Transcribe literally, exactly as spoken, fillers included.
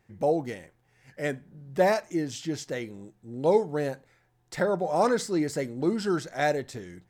bowl game. And that is just a low rent, terrible. Honestly, it's a loser's attitude